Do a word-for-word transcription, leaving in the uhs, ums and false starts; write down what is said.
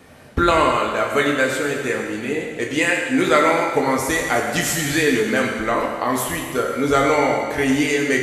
Le plan, la validation est terminée, eh bien, nous allons commencer à diffuser le même plan. Ensuite, nous allons créer un mécanisme